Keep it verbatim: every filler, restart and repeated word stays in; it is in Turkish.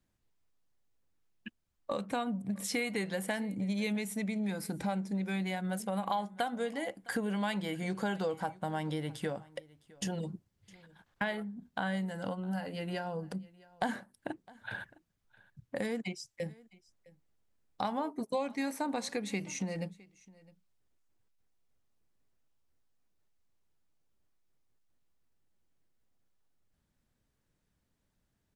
O tam şey dediler, sen yemesini bilmiyorsun, tantuni böyle yenmez falan, alttan böyle kıvırman gerekiyor, yukarı doğru katlaman gerekiyor şunu. Her, aynen, onun her yeri yağ oldu. Öyle işte. Ama bu zor diyorsan başka bir şey düşünelim.